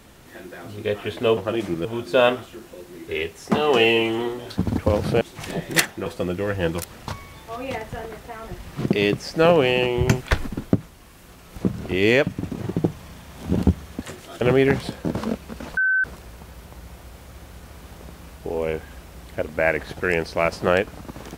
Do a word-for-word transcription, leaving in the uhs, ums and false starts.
You got your snow honeydew boots on. It's snowing. twelve cents. No, it's on the door handle. Oh yeah, it's on your counter. It's snowing. Yep. Centimeters. Boy, had a bad experience last night.